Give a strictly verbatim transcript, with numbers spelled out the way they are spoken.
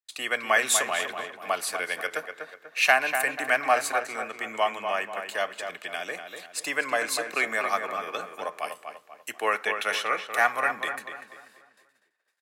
Steven മൈൽസുമായിരുന്നു മത്സര രംഗത്ത്. Shannon ഫെന്റിമാൻ മത്സരത്തിൽ നിന്ന് പിൻവാങ്ങുന്നതായി പ്രഖ്യാപിച്ചതിന് പിന്നാലെ സ്റ്റീവൻ മൈൽസ് പ്രീമിയർ ആകുമെന്നത് ഉറപ്പായി. ഇപ്പോഴത്തെ ട്രഷറർ കാമറൺ ഡിക്ക്